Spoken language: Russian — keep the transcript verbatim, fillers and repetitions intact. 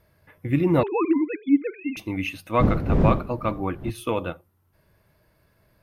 Ввели налоги на такие токсичные вещества, как табак, алкоголь и сода.